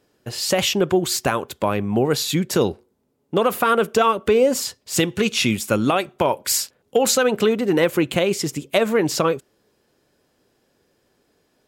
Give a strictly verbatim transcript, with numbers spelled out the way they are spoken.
A sessionable stout by Morasutel. Not a fan of dark beers? Simply choose the light box. Also included in every case is the ever insightful